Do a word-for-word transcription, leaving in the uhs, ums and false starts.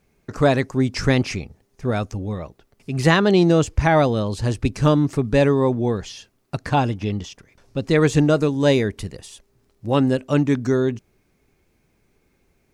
democratic retrenching throughout the world. Examining those parallels has become, for better or worse, a cottage industry. But there is another layer to this, one that undergirds